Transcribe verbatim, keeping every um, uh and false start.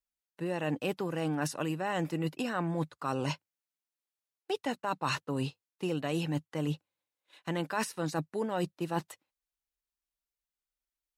Pyörän eturengas oli vääntynyt ihan mutkalle. Mitä tapahtui? Tilda ihmetteli. Hänen kasvonsa punoittivat.